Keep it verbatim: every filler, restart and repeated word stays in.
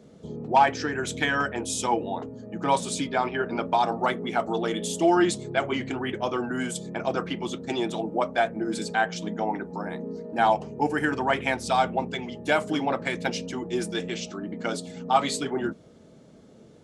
why traders care, and so on. You can also see down here in the bottom right, we have related stories. That way you can read other news and other people's opinions on what that news is actually going to bring. Now, over here to the right-hand side, one thing we definitely want to pay attention to is the history, because obviously when you're